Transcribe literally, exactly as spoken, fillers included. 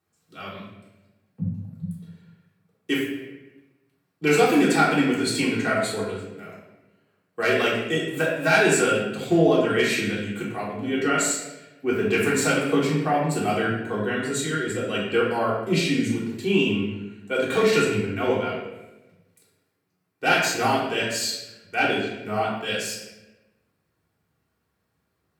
Um, if there's nothing that's happening with this team that Travis Ford doesn't know, right? Like it, that that is a whole other issue that you could probably address with a different set of coaching problems in other programs this year. Is that like there are issues with the team that the coach doesn't even know about. That's not this. That is not this.